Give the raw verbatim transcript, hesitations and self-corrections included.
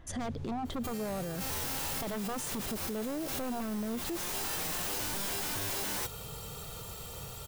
his head into the water, but of this he took little or no notice.